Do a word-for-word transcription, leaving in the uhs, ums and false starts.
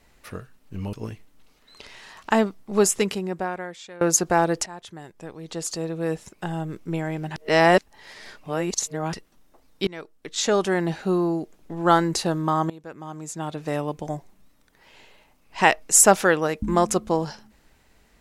for emotionally. I was thinking about our shows about attachment that we just did with um, Miriam and Dad. Well, you know, children who run to mommy, but mommy's not available, ha- suffer like multiple